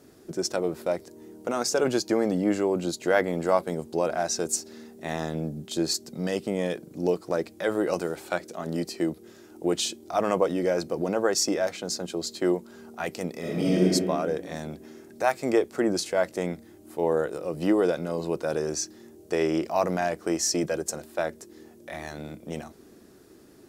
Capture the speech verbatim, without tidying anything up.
with this type of effect. But now instead of just doing the usual just dragging and dropping of blood assets and just making it look like every other effect on YouTube, which I don't know about you guys, but whenever I see Action Essentials two, I can immediately spot it, and that can get pretty distracting for a viewer that knows what that is. They automatically see that it's an effect, and you know,